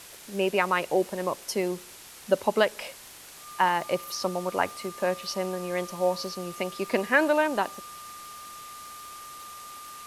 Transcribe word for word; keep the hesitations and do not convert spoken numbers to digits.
maybe I might open him up to the public. Uh, if someone would like to purchase him and you're into horses and you think you can handle him, that's